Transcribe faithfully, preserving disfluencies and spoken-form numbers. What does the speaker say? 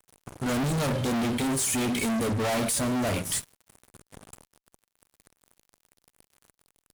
running up the little street in the bright sunlight.